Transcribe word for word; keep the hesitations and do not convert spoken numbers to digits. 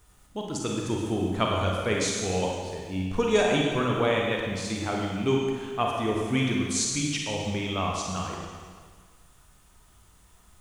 What does the little fool cover her face for, said he. Pull your apron away and let me see how you look after your freedom of speech of me last night.